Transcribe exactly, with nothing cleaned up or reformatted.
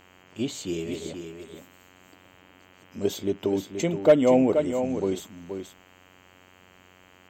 и севере. Мы с летучим конем в рифм быстро.